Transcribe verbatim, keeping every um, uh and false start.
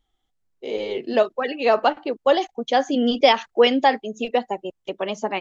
Eh, lo cual que capaz que vos la escuchás y ni te das cuenta al principio hasta que te pones a